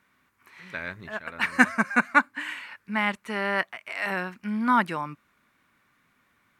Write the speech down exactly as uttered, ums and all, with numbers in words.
De, nincs ellenem. Mert ö, ö, nagyon